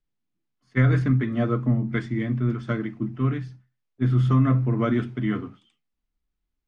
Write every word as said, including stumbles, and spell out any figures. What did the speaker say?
Se ha desempeñado como presidente de los agricultores de su zona por varios períodos.